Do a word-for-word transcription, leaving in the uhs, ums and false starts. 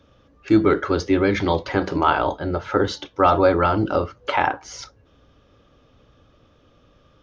Hubert was the original Tantomile in the first Broadway run of "Cats".